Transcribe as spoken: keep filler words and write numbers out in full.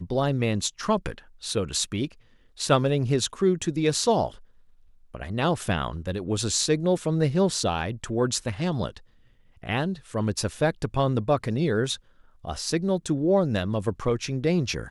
blind man's trumpet, so to speak, summoning his crew to the assault, but I now found that it was a signal from the hillside towards the hamlet, and, from its effect upon the buccaneers, a signal to warn them of approaching danger.